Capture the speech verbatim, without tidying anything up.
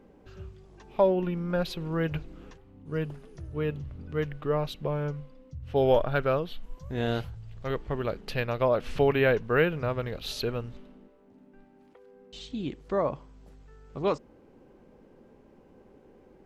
Holy massive red, red, red, red grass biome. For what, hay bales? Yeah. I got probably like ten. I got like forty-eight bread and I've only got seven. Shit, bro. I've got